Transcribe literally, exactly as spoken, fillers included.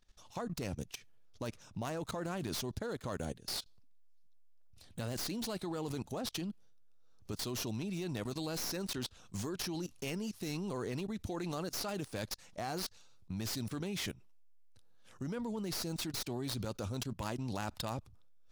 heart damage, like myocarditis or pericarditis? Now, that seems like a relevant question, but social media nevertheless censors virtually anything or any reporting on its side effects as misinformation. Remember when they censored stories about the Hunter Biden laptop?